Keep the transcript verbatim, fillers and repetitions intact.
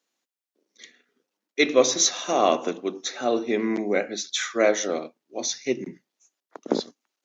It was his heart that would tell him where his treasure was hidden.